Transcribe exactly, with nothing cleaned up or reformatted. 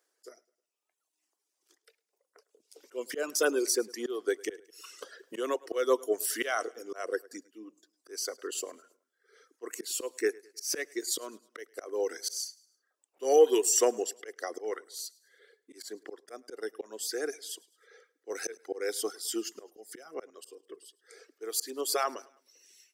Confianza en el sentido de que yo no puedo confiar en la rectitud de esa persona, porque so que, sé que son pecadores. Todos somos pecadores y es importante reconocer eso. Por, por eso Jesús no confiaba en nosotros, pero sí nos ama.